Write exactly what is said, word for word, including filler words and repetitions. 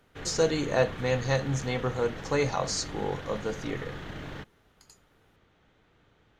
He studied at Manhattan's neighborhood Playhouse School of the Theatre.